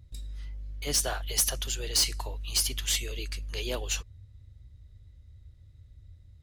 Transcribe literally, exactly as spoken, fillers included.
Ez da estatus bereziko instituziorik gehiago sortu.